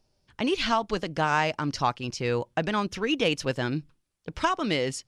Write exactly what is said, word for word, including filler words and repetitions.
I need help with a guy I'm talking to. I've been on three dates with him. The problem is